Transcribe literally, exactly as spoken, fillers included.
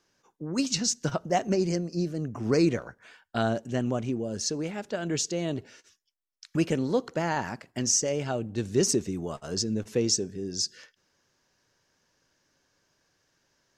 we just thought that made him even greater uh, than what he was. So we have to understand, we can look back and say how divisive he was in the face of his